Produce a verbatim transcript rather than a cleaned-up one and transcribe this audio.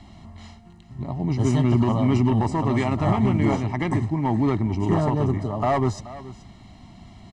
لا هو مش مش, مش بالبساطه دي. انا تمام ان يعني الحاجات دي تكون موجوده لكن مش بالبساطه دي. اه بس